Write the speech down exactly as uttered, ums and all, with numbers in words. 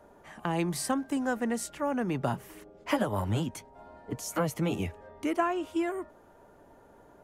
I'm something of an astronomy buff. Hello, Amit. It's nice to meet you. Did I hear